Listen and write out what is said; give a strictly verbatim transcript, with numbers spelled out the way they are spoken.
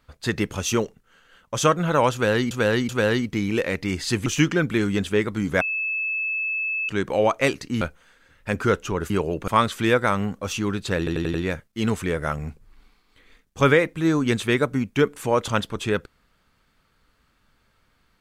til depression. Og sådan har der også været i, været i, været i dele af det civile. Cyklen blev Jens Veggerby løb overalt i. Han kørte Tour de Europa France flere gange og Giro d'Italia endnu flere gange. Privat blev Jens Veggerby dømt for at transportere